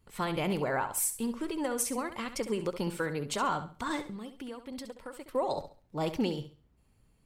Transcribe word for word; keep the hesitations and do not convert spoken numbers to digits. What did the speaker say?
find anywhere else, including those who aren't actively looking for a new job, but might be open to the perfect role, like me.